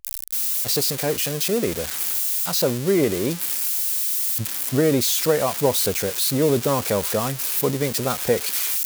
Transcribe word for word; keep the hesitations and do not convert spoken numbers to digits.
assistant coach and a cheerleader. That's a really, really straight up roster, Trips. You're the Dark Elf guy. What do you think to that pick?